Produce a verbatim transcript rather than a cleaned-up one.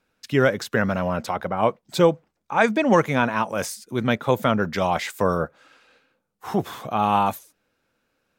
Skira experiment I want to talk about. So I've been working on Atlas with my co-founder Josh for whew, uh,